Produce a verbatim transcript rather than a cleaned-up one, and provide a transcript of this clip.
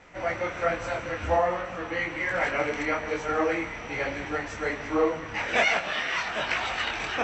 My good friend Seth MacFarlane for being here. I know to be up this early, he had to drink straight through.